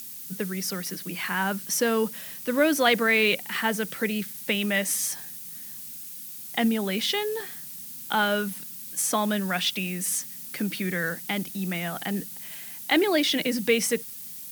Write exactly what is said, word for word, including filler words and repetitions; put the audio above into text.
the resources we have. So the Rose Library has a pretty famous emulation of Salman Rushdie's computer and email. And emulation is basic.